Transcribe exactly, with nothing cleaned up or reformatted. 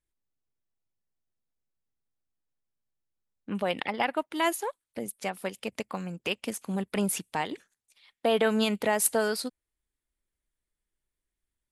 Bueno, a largo plazo, pues ya fue el que te comenté, que es como el principal, pero mientras todo